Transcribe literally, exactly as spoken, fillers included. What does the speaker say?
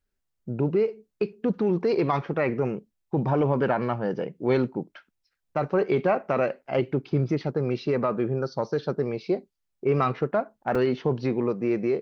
ডুবে একটু তুলতে এই মাংসটা একদম খুব ভালোভাবে রান্না হয়ে যায়, ওয়েল কুকড। তারপরে এটা তারা একটু খিমচির সাথে মিশিয়ে বা বিভিন্ন সসের সাথে মিশিয়ে এই মাংসটা আর ওই সবজিগুলো দিয়ে দিয়ে